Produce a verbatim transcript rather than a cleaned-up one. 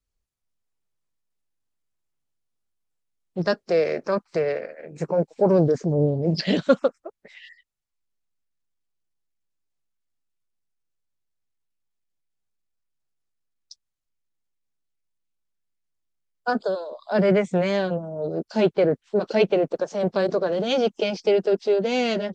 だって、だって、時間かかるんですもん、みたいな。あと、あれですね、あの、書いてる、まあ、書いてるっていうか先輩とかでね、実験してる途中で、なん